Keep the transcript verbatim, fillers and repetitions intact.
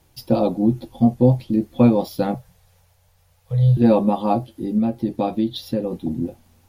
Krista Agut remporte l'épreuve en simple, Oliver Marach et Mate Pavic celle en double.